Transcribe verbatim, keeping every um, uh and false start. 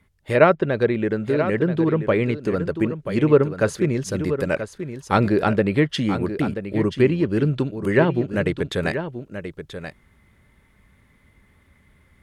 Herat நகரிலிருந்து நெடுந்தூரம் பயணித்து வந்த பின் இருவரும் கஸ்வினில் சந்தித்தனர். அங்கு அந்த நிகழ்ச்சியை ஒட்டி ஒரு பெரிய விருந்தும் விழாவும் நடைபெற்றன.